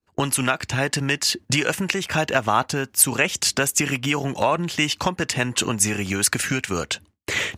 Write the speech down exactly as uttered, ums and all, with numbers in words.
Und Sunak teilte mit, die Öffentlichkeit erwarte zu Recht, dass die Regierung ordentlich, kompetent und seriös geführt wird.